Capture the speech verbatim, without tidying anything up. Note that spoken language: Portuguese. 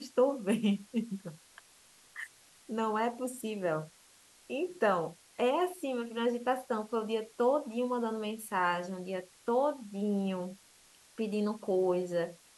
estou vendo. Não é possível. Então, é assim, meu filho, uma agitação. Foi o dia todinho mandando mensagem, o dia todinho pedindo coisa.